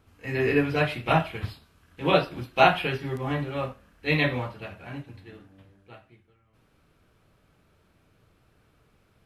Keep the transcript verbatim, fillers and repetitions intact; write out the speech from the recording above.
It, it, it was actually Bachelors. It was. It was Bachelors who were behind it all. They never wanted to have anything to do with it.